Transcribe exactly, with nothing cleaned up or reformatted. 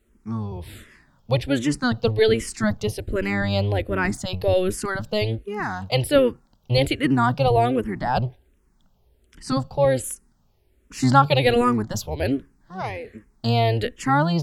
Oh. Which was just like the really strict disciplinarian, like what I say goes sort of thing. Yeah. And so Nancy did not get along with her dad. So of course, she's not going to get along with this woman. Right. And Charlie's